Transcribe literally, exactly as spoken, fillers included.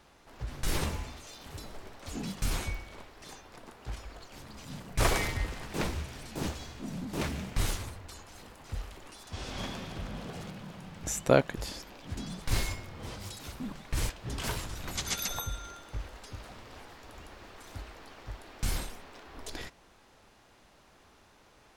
Стакать.